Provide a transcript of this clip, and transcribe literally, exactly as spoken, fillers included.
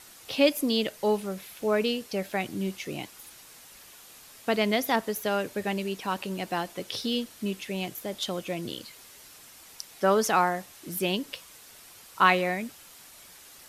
Kids need over forty different nutrients. But in this episode, we're going to be talking about the key nutrients that children need. Those are zinc, iron,